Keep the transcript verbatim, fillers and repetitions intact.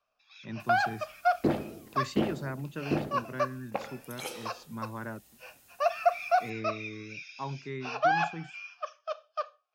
Entonces, pues sí, o sea, muchas veces comprar en el súper es más barato. Eh, aunque yo no soy